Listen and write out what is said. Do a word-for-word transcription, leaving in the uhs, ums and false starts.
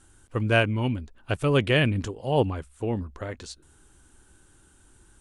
From that moment, I fell again into all my former practices.